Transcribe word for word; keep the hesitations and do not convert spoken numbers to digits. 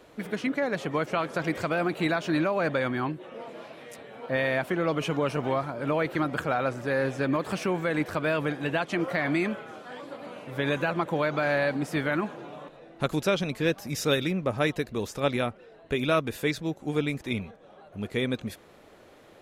מפגשים כאלה שבו אפשר קצת להתחבר עם הקהילה שאני לא רואה ביום יום, אפילו לא בשבוע שבוע, לא רואה כמעט בכלל, אז זה, זה מאוד חשוב להתחבר ולדעת שהם קיימים ולדעת מה קורה מסביבנו. הקבוצה שנקראת ישראלים בהייטק באוסטרליה פעילה בפייסבוק ובלינקדאין ומקיימת מפגשים